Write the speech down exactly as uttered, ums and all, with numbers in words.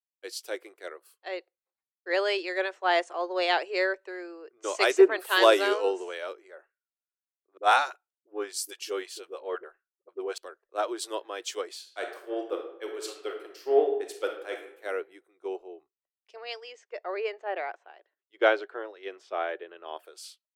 It's taken care of. I really, you're gonna fly us all the way out here through no, six I different time zones? No, I didn't fly you all the way out here. That was the choice of the Order of the Whisper. That was not my choice. I told them it was under control. It's been taken care of. You can go home. Can we at least get? Are we inside or outside? You guys are currently inside in an office.